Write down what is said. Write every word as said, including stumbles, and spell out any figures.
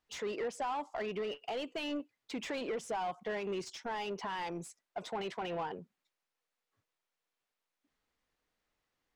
treat yourself? Are you doing anything to treat yourself during these trying times of twenty twenty-one?